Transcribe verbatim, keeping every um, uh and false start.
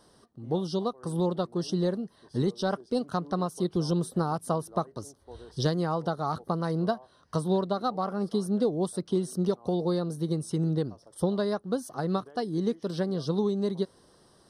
Бұл жылы Қызылорда көшелерін лед жарықпен қамтамасыз ету жұмысына атсалыспақпыз. Және алдағы ақпан айында Қызылордаға барған кезінде осы келісімге қол қоямыз деген сенімдемін. Сондай-ақ біз аймақта электр және жылу энергия